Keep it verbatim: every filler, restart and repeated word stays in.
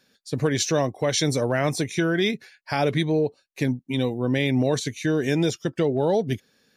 some pretty strong questions around security. How do people can, you know, remain more secure in this crypto world?